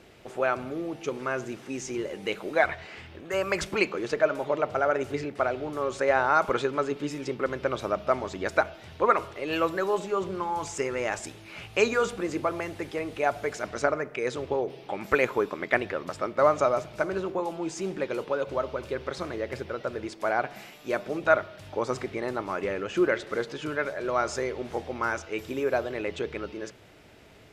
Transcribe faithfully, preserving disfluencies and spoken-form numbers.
fuera mucho más difícil de jugar. De, me explico, yo sé que a lo mejor la palabra difícil para algunos sea, ah, pero si es más difícil simplemente nos adaptamos y ya está. Pues bueno, en los negocios no se ve así. Ellos principalmente quieren que Apex, a pesar de que es un juego complejo y con mecánicas bastante avanzadas, también es un juego muy simple que lo puede jugar cualquier persona, ya que se trata de disparar y apuntar, cosas que tienen la mayoría de los shooters, pero este shooter lo hace un poco más equilibrado en el hecho de que no tienes